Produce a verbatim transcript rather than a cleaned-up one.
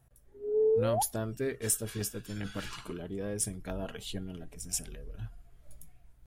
No obstante, esta fiesta tiene particularidades en cada región en la que se celebra.